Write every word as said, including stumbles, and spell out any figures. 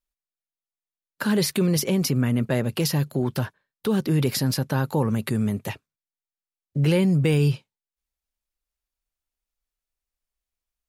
kahdeskymmenesensimmäinen päivä kesäkuuta tuhatyhdeksänsataakolmekymmentä. Glen Bay.